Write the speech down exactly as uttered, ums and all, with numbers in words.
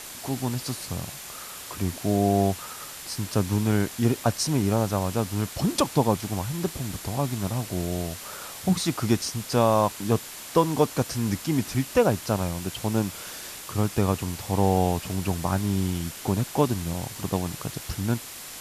끄곤 했었어요. 그리고 진짜 눈을 일, 아침에 일어나자마자 눈을 번쩍 떠가지고 막 핸드폰부터 확인을 하고, 혹시 그게 진짜였던 것 같은 느낌이 들 때가 있잖아요. 근데 저는 그럴 때가 좀 덜어 종종 많이 있곤 했거든요. 그러다 보니까 이제 불면